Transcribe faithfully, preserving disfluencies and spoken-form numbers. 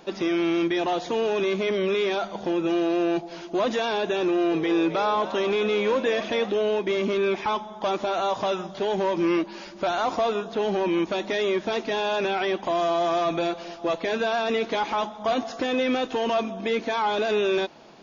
برسولهم ليأخذوه وجادلوا بالباطل ليدحضوا به الحق فأخذتهم فأخذتهم فكيف كان عقاب وكذلك حقت كلمة ربك على الذين